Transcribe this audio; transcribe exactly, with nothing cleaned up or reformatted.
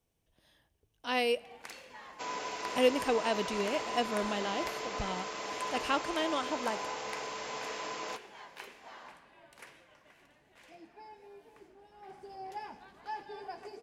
I I don't think I will ever do it ever in my life, but like, how can I not have like